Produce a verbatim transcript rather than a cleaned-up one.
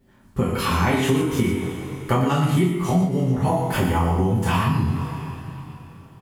เพื่อขายชุดที่กำลังฮิตของวงร็อกเขย่ารวมใจ